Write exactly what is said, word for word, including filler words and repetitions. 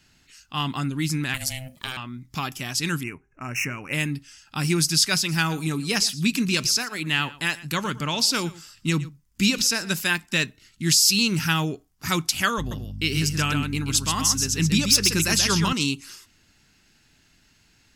um, on the Reason Magazine um, podcast interview uh, show. And uh, he was discussing how, you know, yes, we can be upset right now at government, but also, you know, be upset at the fact that you're seeing how how terrible it has done in response to this, and be upset because that's your money.